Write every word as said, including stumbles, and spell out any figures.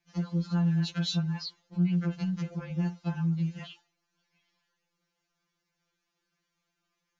Se juzgan a las personas, una importante cualidad para un líder.